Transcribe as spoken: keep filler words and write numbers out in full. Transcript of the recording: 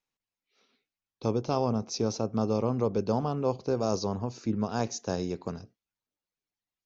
تا بتواند سیاستمداران را به دام انداخته و از آنها فیلم و عکس تهیه کند